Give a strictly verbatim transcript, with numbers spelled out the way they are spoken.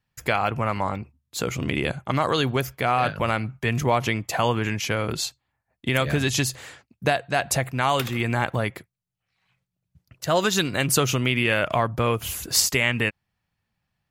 God when I'm on social media. I'm not really with God yeah. when I'm binge watching television shows, you know, because yeah. it's just that that technology and that like television and social media are both stand-in